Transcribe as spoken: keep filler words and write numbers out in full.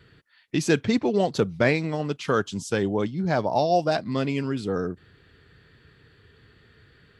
He said, people want to bang on the church and say, well, you have all that money in reserve.